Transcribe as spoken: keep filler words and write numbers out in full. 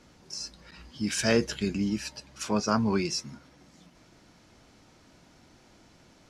He felt relieved for some reason.